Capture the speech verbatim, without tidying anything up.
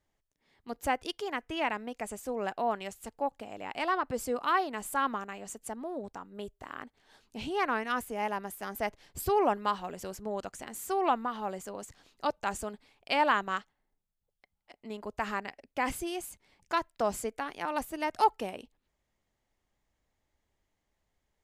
Mutta sä et ikinä tiedä, mikä se sulle on, jos sä kokeile. Ja elämä pysyy aina samana, jos et sä muuta mitään. Ja hienoin asia elämässä on se, että sulla on mahdollisuus muutokseen. Sulla on mahdollisuus ottaa sun elämä niin kuin tähän käsiis, katsoa sitä ja olla silleen, että okei.